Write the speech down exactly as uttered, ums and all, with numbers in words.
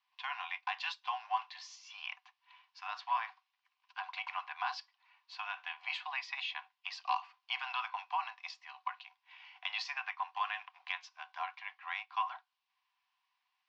internally. I just don't want to see it. So that's why I'm clicking on the mask so that the visualization is off, even though the component is still working. And you see that the component gets a darker gray color.